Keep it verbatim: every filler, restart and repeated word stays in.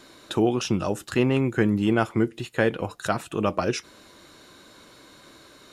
Motorischen Lauftraining können je nach Möglichkeit auch Kraft- oder Ballsport